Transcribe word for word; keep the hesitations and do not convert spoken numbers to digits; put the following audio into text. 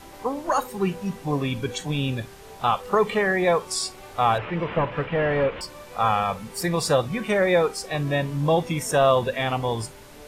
roughly equally between uh, prokaryotes, uh, single-celled prokaryotes, um, single-celled eukaryotes, and then multi-celled animals